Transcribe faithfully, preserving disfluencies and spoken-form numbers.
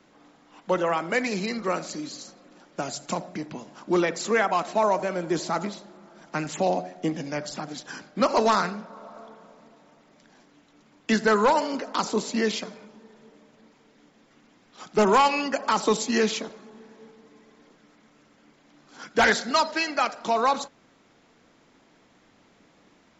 But there are many hindrances that stop people. We'll x-ray about four of them in this service and four in the next service. Number one is the wrong association. The wrong association. There is nothing that corrupts